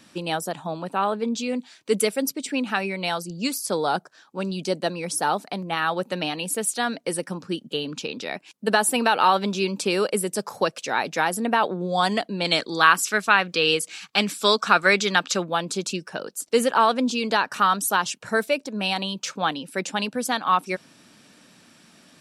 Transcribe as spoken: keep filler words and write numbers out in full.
nails at home with Olive and June, the difference between how your nails used to look when you did them yourself and now with the Mani system is a complete game changer. The best thing about Olive and June too is it's a quick dry. It dries in about one minute, lasts for five days, and full coverage in up to one to two coats. Visit oliveandjune.com slash perfect Mani twenty for twenty percent off your